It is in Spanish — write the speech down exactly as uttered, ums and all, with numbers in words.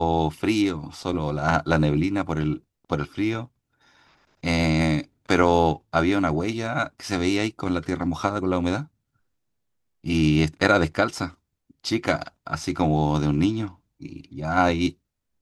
o frío, solo la, la neblina por el, por el frío. Eh, pero había una huella que se veía ahí con la tierra mojada, con la humedad, y es- era descalza, chica, así como de un niño. Y ya ahí,